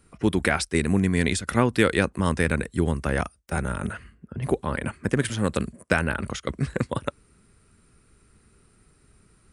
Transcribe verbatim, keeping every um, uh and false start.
FutuCastiin. Mun nimi on Isak Rautio ja mä oon teidän juontaja tänään. Niin kuin aina. Mä en tiedä, miksi mä sanotaan tänään, koska mä oon